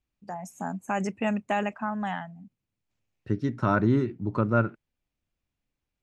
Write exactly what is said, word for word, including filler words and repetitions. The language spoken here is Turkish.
dersen. Sadece piramitlerle kalma yani. Peki tarihi bu kadar